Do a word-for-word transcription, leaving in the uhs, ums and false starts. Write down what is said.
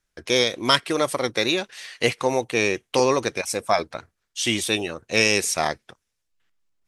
Que más que una ferretería, es como que todo lo que te hace falta. Sí, señor. Exacto.